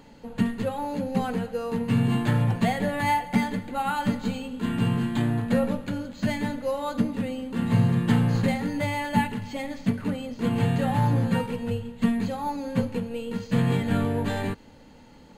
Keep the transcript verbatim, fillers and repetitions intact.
Don't wanna go. A leatherette and apology, purple boots and a golden dream. Stand there like a Tennessee queen, singing, don't look at me, don't look at me, singing, oh.